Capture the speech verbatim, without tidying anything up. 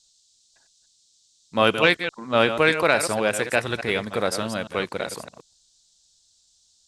Me voy por el, me voy por el corazón, voy a hacer caso a lo que diga mi corazón, me voy por el corazón.